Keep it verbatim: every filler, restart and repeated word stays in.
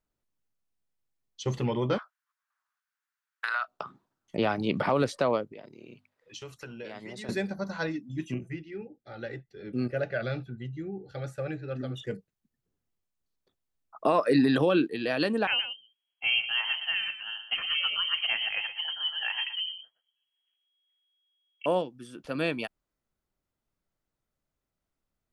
شفت الموضوع ده؟ يعني بحاول استوعب يعني. شفت ال- يعني الفيديو مثلا. زي انت فاتح على اليوتيوب فيديو، آه، لقيت آه، مم. جالك اعلان في الفيديو خمس ثواني وتقدر تعمل سكيب. اه اللي اللي هو ال- الاعلان اللي اه بز... تمام يعني.